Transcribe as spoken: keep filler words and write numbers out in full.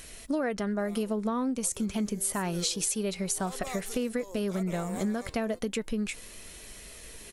Laura Dunbar gave a long, discontented sigh as she seated herself at her favourite bay window and looked out at the dripping trees.